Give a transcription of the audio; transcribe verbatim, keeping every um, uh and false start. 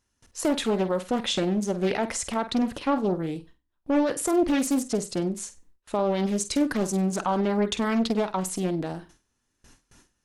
Such were the reflections of the ex-captain of cavalry, while at some paces' distance, following his two cousins on their return to the hacienda.